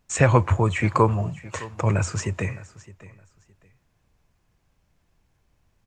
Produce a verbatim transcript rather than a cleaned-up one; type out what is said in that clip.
s'est reproduit comment dans la société.